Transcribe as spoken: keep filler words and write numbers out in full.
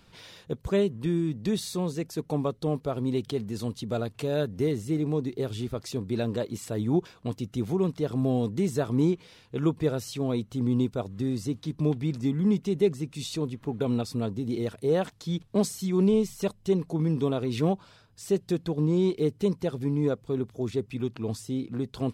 Près de deux cents ex-combattants, parmi lesquels des anti-Balaka, des éléments de R G faction Belanga et Sayou, ont été volontairement désarmés. L'opération a été menée par deux équipes mobiles de l'unité d'exécution du programme national D D R R qui ont sillonné certaines communes dans la région. Cette tournée est intervenue après le projet pilote lancé le trente